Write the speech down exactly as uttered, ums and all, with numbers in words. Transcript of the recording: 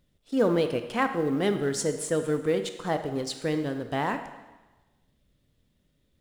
"He'll make a capital member," said Silverbridge, clapping his friend on the back.